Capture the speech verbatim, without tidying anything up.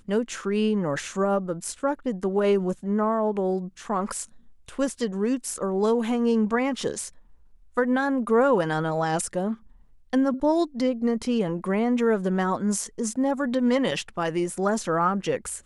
No tree nor shrub obstructed the way with gnarled old trunks, twisted roots, or low-hanging branches, for none grow in Unalaska, and the bold dignity and grandeur of the mountains is never diminished by these lesser objects.